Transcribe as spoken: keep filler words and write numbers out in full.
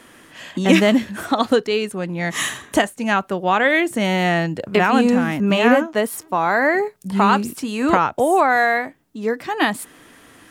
Yeah. And then all the days when you're testing out the waters and if Valentine. If you've made yeah. it this far, props you, to you. Props. Or you're kind of